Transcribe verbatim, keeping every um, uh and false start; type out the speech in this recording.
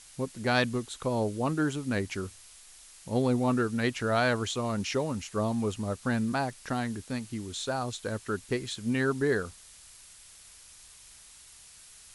what the guidebooks call wonders of nature. The only wonder of nature I ever saw in Schoenstrom was my friend Mac trying to think he was soused after a case of near beer.